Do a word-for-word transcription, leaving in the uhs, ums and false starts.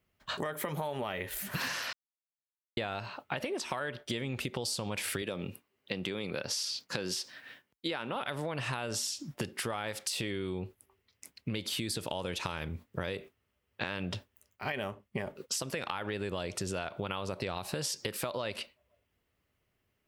Work from home life. Yeah, I think it's hard giving people so much freedom in doing this because, yeah, not everyone has the drive to make use of all their time, right? And I know, yeah. Something I really liked is that when I was at the office, it felt like